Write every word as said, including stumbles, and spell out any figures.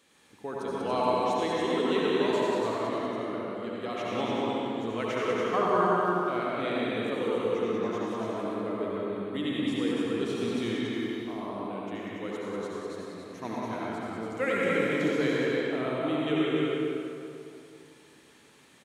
The court says law, which they later later also talked to Yasha Moon, who's a lecturer at Harvard, uh, and a fellow at George Marshall, reading these slates and listening to um, James Weisberg's Trump cast. It's very interesting to say, uh, I mean, you know,